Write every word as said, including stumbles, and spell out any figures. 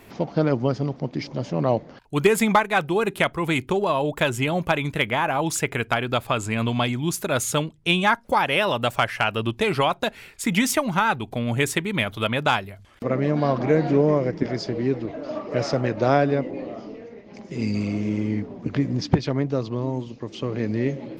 sua relevância no contexto nacional. O desembargador, que aproveitou a ocasião para entregar ao secretário da Fazenda uma ilustração em aquarela da fachada do T J, se disse honrado com o recebimento da medalha. Para mim é uma grande honra ter recebido essa medalha, e especialmente das mãos do professor Renê,